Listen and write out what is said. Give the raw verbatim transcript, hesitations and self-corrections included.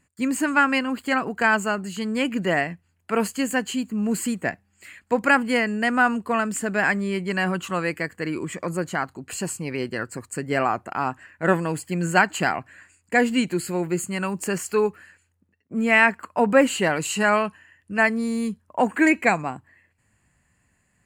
Tím jsem vám jenom chtěla ukázat, že někde prostě začít musíte. Popravdě nemám kolem sebe ani jediného člověka, který už od začátku přesně věděl, co chce dělat a rovnou s tím začal. Každý tu svou vysněnou cestu nějak obešel, šel na ní oklikama.